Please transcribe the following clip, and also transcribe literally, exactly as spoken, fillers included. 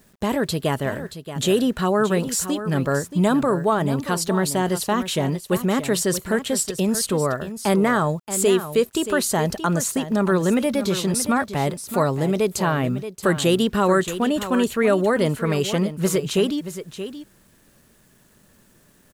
better together. Better together. J D Power ranks Sleep Number number one in customer satisfaction with mattresses purchased in-store. And now, save fifty percent on the Sleep Number limited edition smart bed for a limited time. For J D Power twenty twenty-three award information, visit J D.